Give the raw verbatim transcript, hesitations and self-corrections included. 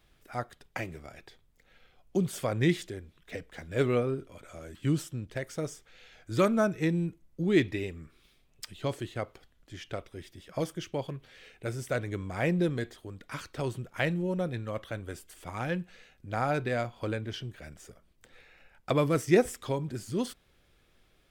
Akt eingeweiht. Und zwar nicht in Cape Canaveral oder Houston, Texas, sondern in Uedem. Ich hoffe, ich habe die Stadt richtig ausgesprochen. Das ist eine Gemeinde mit rund achttausend Einwohnern in Nordrhein-Westfalen, nahe der holländischen Grenze. Aber was jetzt kommt, ist so